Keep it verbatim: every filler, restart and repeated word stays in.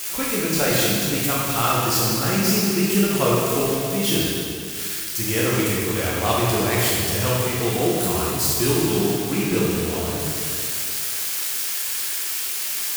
Quick invitation to become part of this amazing beacon of hope called Vision. Together we can put our love into action to help people of all kinds build or rebuild their lives.